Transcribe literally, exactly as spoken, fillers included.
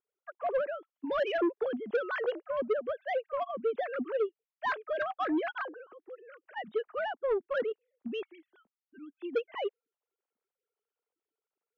ମରିୟମକୁ ଯଜମାନଙ୍କ ବ୍ୟବସାୟିକ ଅଭିଯାନ ଭଳି ତାଙ୍କର ଅନ୍ୟ ଆଗ୍ରହପୂର୍ଣ୍ଣ କାର୍ଯ୍ୟକଳାପ ଉପରେ ବିଶେଷ ରୁଚି ଦେଖାଇ